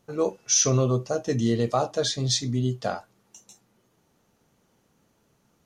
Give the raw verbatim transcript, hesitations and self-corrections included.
Sono dotate di elevata sensibilità.